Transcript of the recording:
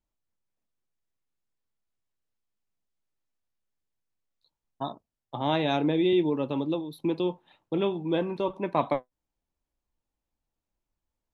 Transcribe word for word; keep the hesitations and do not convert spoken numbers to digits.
हाँ हाँ यार, मैं भी यही बोल रहा था। मतलब उसमें तो, मतलब मैंने तो अपने पापा